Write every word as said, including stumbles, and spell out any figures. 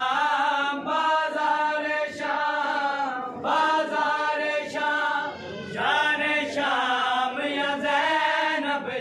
बाजार शाम बाजार शाम जाने शाम या